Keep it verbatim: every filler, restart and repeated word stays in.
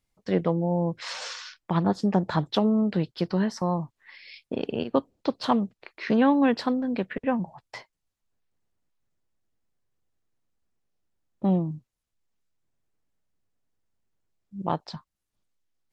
것들이 너무 많아진다는 단점도 있기도 해서 이, 이것도 참 균형을 찾는 게 필요한 것 같아. 응, 맞아.